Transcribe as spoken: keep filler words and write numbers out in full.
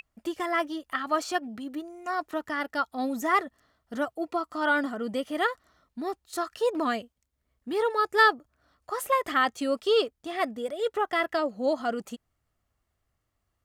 तीका लागि आवश्यक विभिन्न प्रकारका औजार र उपकरणहरू देखेर म चकित भएँ। मेरो मतलब, कसलाई थाहा थियो कि त्यहाँ धेरै प्रकारका होहरू थिए?